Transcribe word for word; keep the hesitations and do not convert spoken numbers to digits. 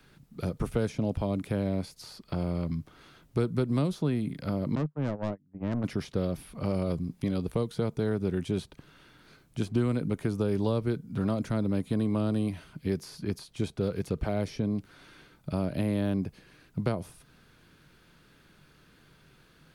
uh, professional podcasts, um, but but mostly uh, mostly I like the amateur stuff. Um, you know, the folks out there that are just just doing it because they love it. They're not trying to make any money. It's it's just a it's a passion, uh, and about.